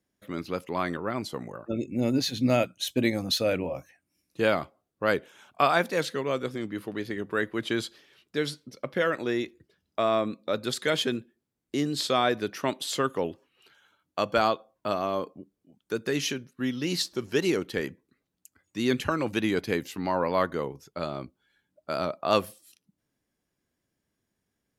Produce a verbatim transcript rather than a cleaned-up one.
documents left lying around somewhere. No, this is not spitting on the sidewalk. Yeah, right. Uh, I have to ask you another thing before we take a break, which is there's apparently um, a discussion inside the Trump circle about uh, that they should release the videotape, the internal videotapes from Mar-a-Lago um, uh, of